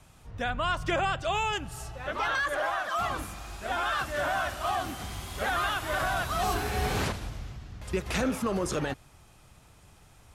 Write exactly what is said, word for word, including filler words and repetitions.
Der Mars gehört uns! Der Mars gehört uns! Der Mars gehört uns! Der Mars gehört uns! Wir kämpfen um unsere Menschen.